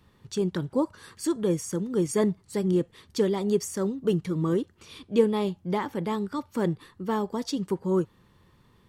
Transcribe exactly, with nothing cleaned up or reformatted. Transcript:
trên toàn quốc, giúp đời sống người dân, doanh nghiệp trở lại nhịp sống bình thường mới. Điều này đã và đang góp phần vào quá trình phục hồi,